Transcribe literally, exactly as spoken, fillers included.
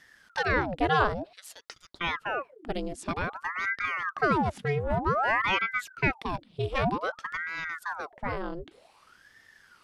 Oh, get on, he said to the driver, putting his head out of the window, pulling a three-ruble out of his pocket. He handed it to the man as he looked round.